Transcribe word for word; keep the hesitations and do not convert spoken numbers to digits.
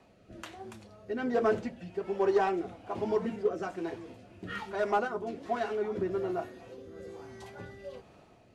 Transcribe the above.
Enam yaman tikpi ka pomor yang ka pomor bidu azak nai. Kaya mana abung point ang yung benana la.